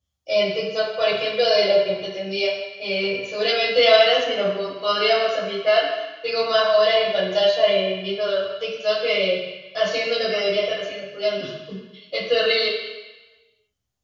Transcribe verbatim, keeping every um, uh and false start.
en TikTok, por ejemplo, de lo que pretendía. Eh, seguramente ahora, si nos po- podríamos a fijar, tengo más horas en pantalla eh, viendo TikTok que haciendo lo que debería estar haciendo estudiando. Es terrible.